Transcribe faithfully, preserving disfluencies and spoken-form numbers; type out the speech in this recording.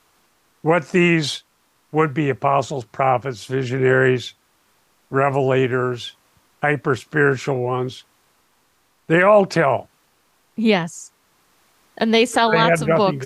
what these would-be apostles, prophets, visionaries, revelators, hyper-spiritual ones, they all tell. Yes. And they sell they lots of books.